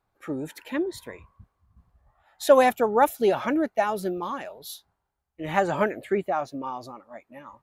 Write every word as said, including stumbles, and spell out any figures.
proved chemistry. So after roughly one hundred thousand miles, and it has one hundred three thousand miles on it right now,